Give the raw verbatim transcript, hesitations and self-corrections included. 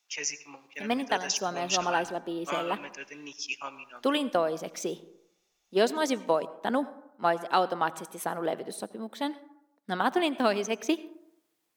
Ja menin tänne Suomeen suomalaisilla biiseillä. Tulin toiseksi. Jos mä olisin voittanut, mä olisin automaattisesti saanut levytyssopimuksen. No mä tulin toiseksi.